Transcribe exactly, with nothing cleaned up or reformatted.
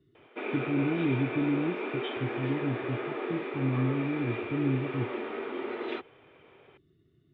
Cependant, les économistes considèrent le profit plus comme un moyen de promouvoir le prix.